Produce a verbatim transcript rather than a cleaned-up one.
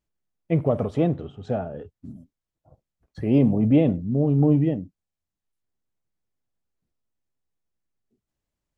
En cuatrocientos, o sea, eh, sí, muy bien, muy, muy bien.